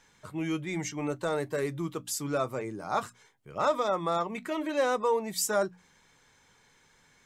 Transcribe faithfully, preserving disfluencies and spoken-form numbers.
אנחנו יודעים שהוא נתן את העדות הפסולה ואילך, ורבא אמר מכאן ולהבא הוא נפסל.